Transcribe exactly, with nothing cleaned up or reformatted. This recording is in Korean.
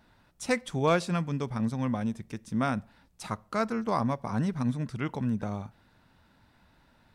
책 좋아하시는 분도 방송을 많이 듣겠지만 작가들도 아마 많이 방송 들을 겁니다.